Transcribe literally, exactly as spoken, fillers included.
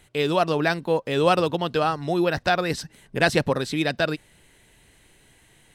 Eduardo Blanco. Eduardo, ¿cómo te va? Muy buenas tardes. Gracias por recibir a Tarde.